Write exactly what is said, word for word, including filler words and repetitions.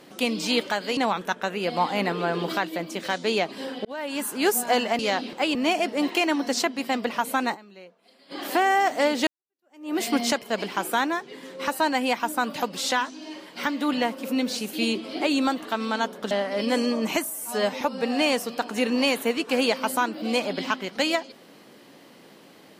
كان جي قضية نوع متاع قضية بون أنا مخالفة انتخابية ويسأل أي نائب إن كان متشبثا بالحصانة أم لا، فجاوبت أني مش متشبثة بالحصانة. حصانة هي حصانة حب الشعب. الحمد لله كيف نمشي في أي منطقة من مناطق نحس حب الناس وتقدير الناس، هذيك هي حصانة النائب الحقيقية.